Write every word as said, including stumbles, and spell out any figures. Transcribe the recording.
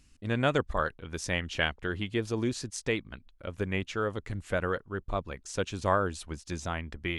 In another part of the same chapter, he gives a lucid statement of the nature of a Confederate republic, such as ours was designed to be.